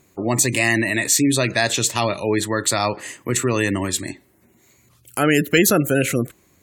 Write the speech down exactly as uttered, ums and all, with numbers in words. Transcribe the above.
once again, and it seems like that's just how it always works out, which really annoys me. I mean, it's based on finish from